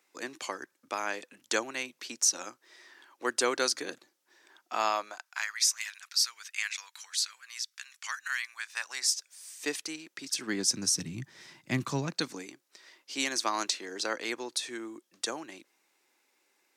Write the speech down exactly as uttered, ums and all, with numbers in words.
in part by Donate Pizza, where dough does good. Um, I recently had an episode with Angelo Corso, and he's been partnering with at least fifty pizzerias in the city, and collectively, he and his volunteers are able to donate